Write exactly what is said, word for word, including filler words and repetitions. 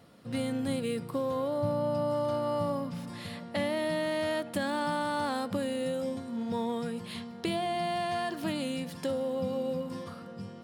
Глубины веков это был мой первый вдох.